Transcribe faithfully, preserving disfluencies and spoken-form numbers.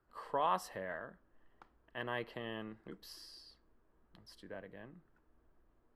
crosshair, and I can, oops, let's do that again.